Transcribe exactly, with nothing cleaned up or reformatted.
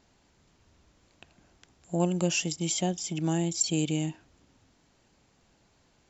ольга шестьдесят седьмая серия